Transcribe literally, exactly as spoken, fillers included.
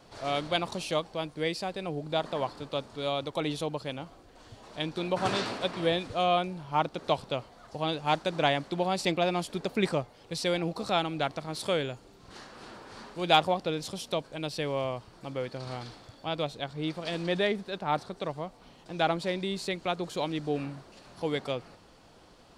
Uh, ik ben nog geschokt, want wij zaten in een hoek daar te wachten tot uh, de college zou beginnen. En toen begon het, het wind uh, hard te tochten, begon het hard te draaien. Toen begon Sinkplaats naar ons toe te vliegen. Dus zijn we in de hoek gegaan om daar te gaan schuilen. We hebben daar gewacht tot het is gestopt en dan zijn we naar buiten gegaan. Maar het was echt hevig. In het midden heeft het het hard getroffen. En daarom zijn die Sinkplaat ook zo om die boom gewikkeld.